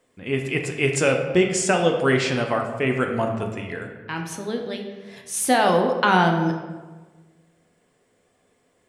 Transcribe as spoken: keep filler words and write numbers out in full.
It, it's it's a big celebration of our favorite month of the year. Absolutely. So, um,